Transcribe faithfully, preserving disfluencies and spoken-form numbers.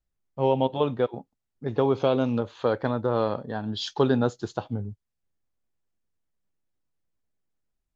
هو موضوع الجو، الجو فعلا في كندا يعني مش كل الناس تستحمله.